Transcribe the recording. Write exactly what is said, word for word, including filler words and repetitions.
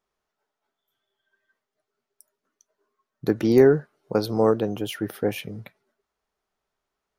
The beer was more than just refreshing.